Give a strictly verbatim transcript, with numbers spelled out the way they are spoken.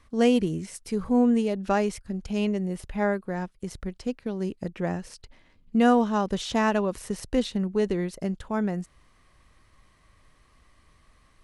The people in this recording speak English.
Ladies, to whom the advice contained in this paragraph is particularly addressed, know how the shadow of suspicion withers and torments